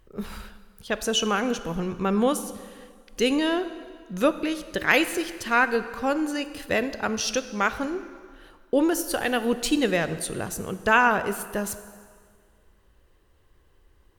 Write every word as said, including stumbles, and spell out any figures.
ich habe es ja schon mal angesprochen, man muss Dinge wirklich dreißig Tage konsequent am Stück machen, um es zu einer Routine werden zu lassen. Und da ist das